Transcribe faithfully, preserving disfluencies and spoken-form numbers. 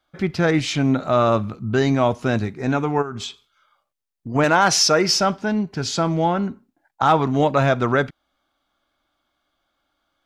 reputation of being authentic. In other words, when I say something to someone, I would want to have the reputation